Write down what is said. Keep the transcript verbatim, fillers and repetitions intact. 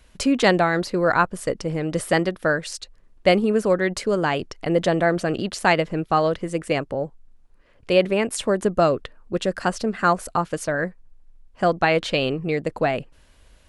Two gendarmes who were opposite to him descended first. Then he was ordered to alight, and the gendarmes on each side of him followed his example. They advanced towards a boat, which a custom house officer held by a chain near the quay.